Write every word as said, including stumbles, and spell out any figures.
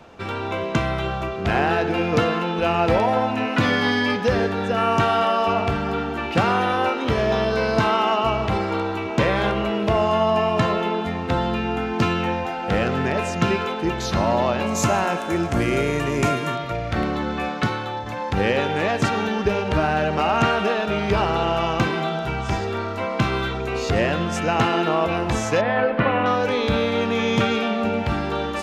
När du undrar om nu detta kan gälla en var. Hennes blick tycks ha en särskild mening. Hennes orden värmande nyans. Känslan av en självförening